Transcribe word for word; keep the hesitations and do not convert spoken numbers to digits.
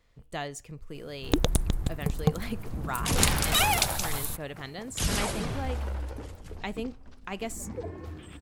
does completely eventually like rot and turn into codependence. And I think like I think I guess